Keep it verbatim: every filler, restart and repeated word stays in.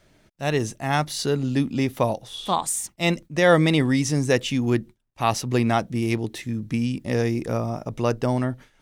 That is absolutely false. False. And there are many reasons that you would possibly not be able to be a uh, a blood donor.